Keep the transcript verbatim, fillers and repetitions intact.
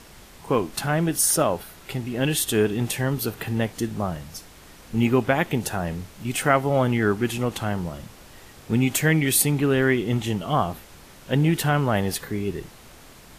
Quote, time itself can be understood in terms of connected lines. When you go back in time, you travel on your original timeline. When you turn your singularity engine off, a new timeline is created.